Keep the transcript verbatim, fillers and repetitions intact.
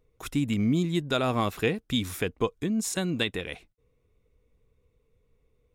coûter des milliers de dollars en frais, puis vous ne faites pas une scène d'intérêt.